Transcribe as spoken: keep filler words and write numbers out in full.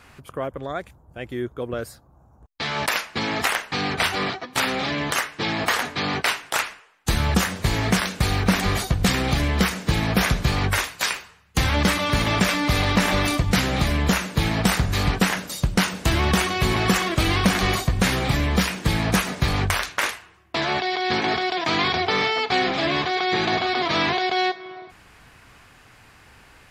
subscribe and like. Thank you. God bless.